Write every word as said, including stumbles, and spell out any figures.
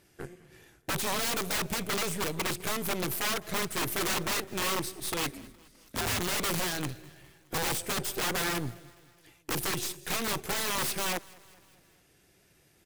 which is not of thy people Israel, but is come from the far country for thy great name's sake, and thy mighty hand, and thy stretched out arm. If they come and pray in this house,